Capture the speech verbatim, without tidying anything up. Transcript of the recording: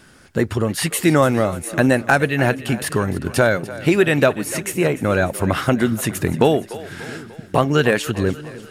They put on sixty-nine runs, and then Aberdeen had to keep scoring with the tail. He would end up with sixty-eight not out from one hundred sixteen balls. Bangladesh would limp